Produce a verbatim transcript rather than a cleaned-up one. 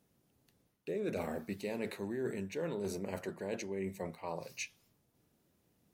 Davidar began a career in journalism after graduating from college.